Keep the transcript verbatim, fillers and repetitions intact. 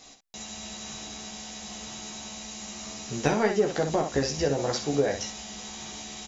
Давай, девка, бабка с дедом распугать.